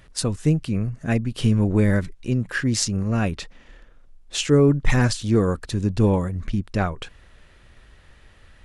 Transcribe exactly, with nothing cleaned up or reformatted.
So thinking, I became aware of increasing light, strode past Yorick to the door and peeped out.